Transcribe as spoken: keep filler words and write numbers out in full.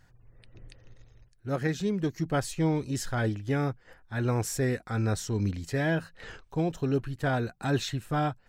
Le régime d'occupation israélien a lancé un assaut militaire contre l'hôpital Al-Shifa